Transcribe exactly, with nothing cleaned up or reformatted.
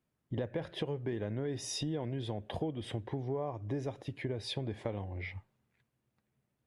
Il a perturbé la noétie en usant trop de son pouvoir désarticulation des phalanges.